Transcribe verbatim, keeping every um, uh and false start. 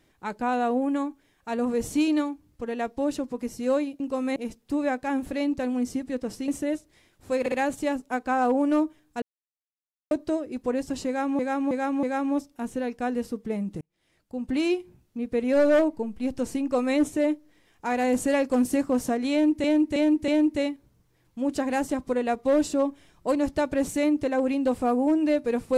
a cada uno, a los vecinos, por el apoyo, porque si hoy estuve acá enfrente al municipio de Tocinces, fue gracias a cada uno, al voto, y por eso llegamos, llegamos, llegamos, llegamos a ser alcalde suplente. Cumplí mi periodo, cumplí estos cinco meses, agradecer al consejo saliente, ente, ente, ente. Muchas gracias por el apoyo. Hoy no está presente Laurindo Fagunde, pero fue